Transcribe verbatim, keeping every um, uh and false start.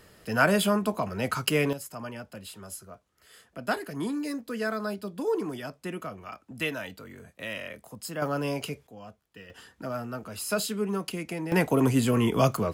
で、ナレーションとかもね、掛け合いのやつたまにあったりしますが、誰か人間とやらないとどうにもやってる感が出ないという、えー、こちらがね、結構あって、だからなんか久しぶりの経験でね、これも非常にワクワク